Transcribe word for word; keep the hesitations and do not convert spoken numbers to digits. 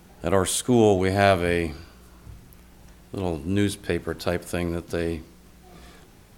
At our school, we have a little newspaper type thing that they